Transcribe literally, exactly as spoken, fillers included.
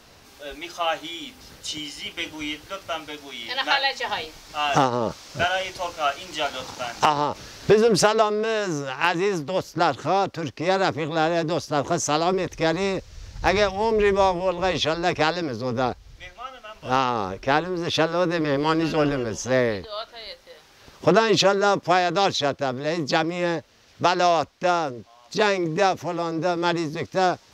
میخواهید چیزی بگویید لطفاً بگویید. انا خالج هایی. آها. برای ترکا اینجا لطفاً. آها. Bizim salamımız aziz dostlarga, Türkiye rafiqlari dostlarga salam etkeri. Eğer umri bağ olga inşallah kelimiz o da. Ha, kelimiz inşallah o da mehmaniz olumuz. Xuda inşallah payadar şatabileyiz. Cemiye belaatda, cengde, falanda, merizlikte